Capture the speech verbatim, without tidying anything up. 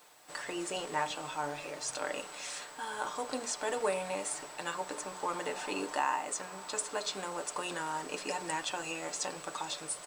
Crazy natural horror hair story. Uh, hoping to spread awareness, and I hope it's informative for you guys, and just to let you know what's going on. If you have natural hair, certain precautions